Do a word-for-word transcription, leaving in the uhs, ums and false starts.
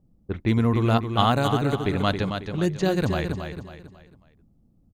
ടീമിനോടുള്ള ആരാധകരുടെ പെരുമാറ്റം ലജ്ജാകരമായിരുന്നു.